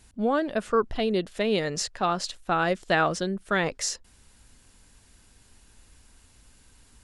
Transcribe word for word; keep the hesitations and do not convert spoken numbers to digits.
One of her painted fans cost five thousand francs.